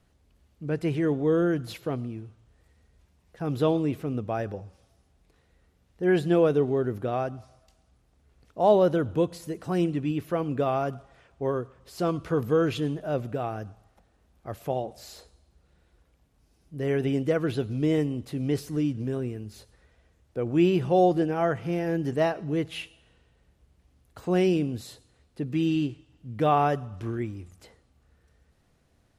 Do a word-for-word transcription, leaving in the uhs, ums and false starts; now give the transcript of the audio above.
But to hear words from you comes only from the Bible. There is no other word of God. All other books that claim to be from God or some perversion of God are false. They are the endeavors of men to mislead millions. But we hold in our hand that which claims to be God-breathed.